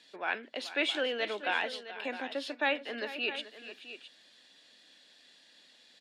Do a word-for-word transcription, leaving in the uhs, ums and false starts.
One, especially little guys, can participate in the future.